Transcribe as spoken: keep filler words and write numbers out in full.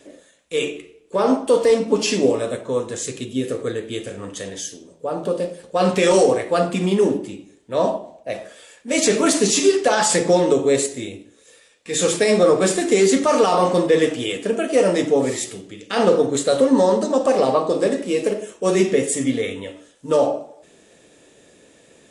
E quanto tempo ci vuole ad accorgersi che dietro quelle pietre non c'è nessuno? Quanto te- quante ore, quanti minuti, no? Ecco. Invece queste civiltà, secondo questi che sostengono queste tesi, parlavano con delle pietre, perché erano dei poveri stupidi. Hanno conquistato il mondo, ma parlavano con delle pietre o dei pezzi di legno. No.